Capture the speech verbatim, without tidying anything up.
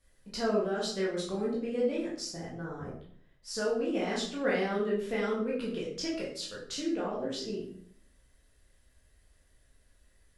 He told us there was going to be a dance that night, so we asked around and found we could get tickets for two dollars each.